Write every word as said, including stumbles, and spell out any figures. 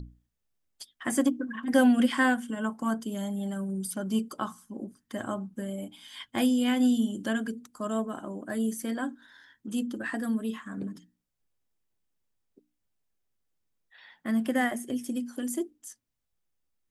حاسة دي بتبقى حاجة مريحة في العلاقات، يعني لو صديق، أخ، أخت، أب، أي يعني درجة قرابة أو أي صلة، دي بتبقى حاجة مريحة عامة. أنا كده أسئلتي ليك خلصت.